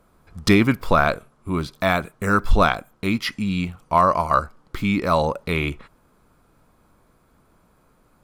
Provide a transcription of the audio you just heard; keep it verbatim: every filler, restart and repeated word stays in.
David Platt, who is at Airplatt, H E R R P L A